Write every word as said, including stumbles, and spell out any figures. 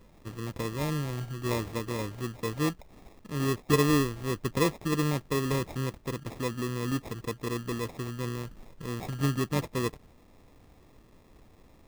Нажимать ожидание, глаз за глаз, зуб за зуб. И впервые в петровские времена появляются некоторые послабления лицам, которые были осуждены в середине девятнадцатого века.